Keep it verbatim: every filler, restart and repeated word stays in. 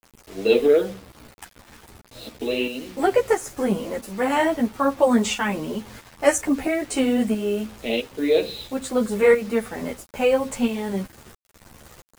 liver, spleen. Look at the spleen. It's red and purple and shiny as compared to the pancreas, which looks very different. It's pale tan and